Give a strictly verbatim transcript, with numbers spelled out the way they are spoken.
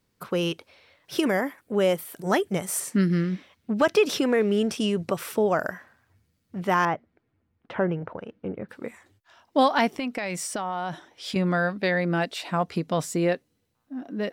equate humor with lightness. Mm-hmm. What did humor mean to you before that turning point in your career? Well, I think I saw humor very much how people see it. Uh, that